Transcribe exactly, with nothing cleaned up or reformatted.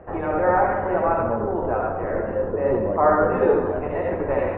You know, there are actually a lot of tools out there that, that are new and interesting.